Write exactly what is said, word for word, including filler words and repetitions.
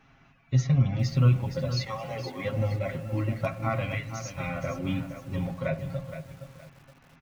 Es el Ministro de Cooperación en el Gobierno de la República Árabe Saharaui Democrática.